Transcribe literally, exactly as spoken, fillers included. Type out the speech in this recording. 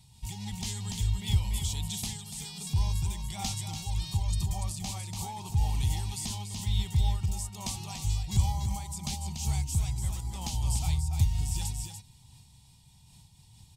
Give me beer and get me off. Shed your fear and sip the broth of the gods that walk across the bars you might have called upon to hear a song and be a part of the starlight. We all mics and make some tracks like marathons. Cause yes, yes.